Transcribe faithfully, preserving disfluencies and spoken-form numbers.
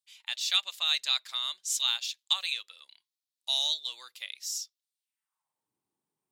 at shopify.com slash audioboom, all lowercase.